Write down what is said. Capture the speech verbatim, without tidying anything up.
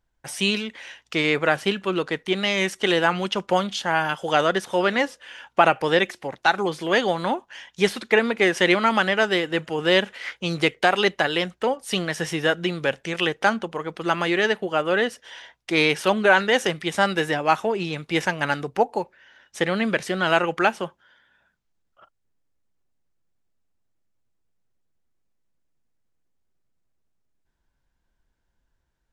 Brasil, que Brasil pues lo que tiene es que le da mucho punch a jugadores jóvenes para poder exportarlos luego, ¿no? Y eso créeme que sería una manera de, de poder inyectarle talento sin necesidad de invertirle tanto, porque pues la mayoría de jugadores que son grandes empiezan desde abajo y empiezan ganando poco. Sería una inversión a largo plazo.